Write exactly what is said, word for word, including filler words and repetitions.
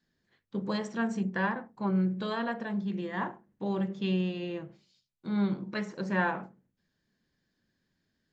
Tú puedes transitar con toda la tranquilidad porque, mm, pues, o sea,